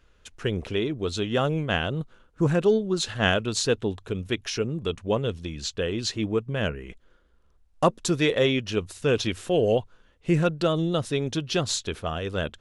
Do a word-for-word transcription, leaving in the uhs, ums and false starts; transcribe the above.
Prinkley was a young man who had always had a settled conviction that one of these days he would marry. Up to the age of thirty-four, he had done nothing to justify that